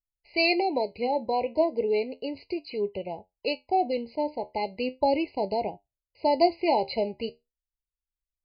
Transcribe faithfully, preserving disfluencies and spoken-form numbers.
ସେନ ମଧ୍ୟ ବର୍ଗଗ୍ରୁଏନ୍ ଇନଷ୍ଟିଚ୍ୟୁଟର ଏକବିଂଶ ଶତାବ୍ଦୀ ପରିଷଦର ସଦସ୍ୟ ଅଛନ୍ତି।